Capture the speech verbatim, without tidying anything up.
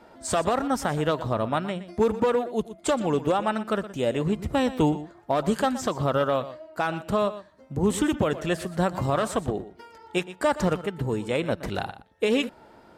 ସବର୍ଣ୍ଣ ସାହିର ଘରମାନେ ପୂର୍ବରୁ ଉଚ୍ଚ ମୂଳଦୁଆ ମାନଙ୍କର ତିଆରି ହୋଇଥିବା ହେତୁ ଅଧିକାଂଶ ଘରର କାନ୍ଥ ଭୁଷୁଡ଼ି ପଡ଼ିଥିଲେ ସୁଦ୍ଧା ଘର ସବୁ ଏକାଥରକେ ଧୋଇ ଯାଇ ନଥିଲା। ଏହି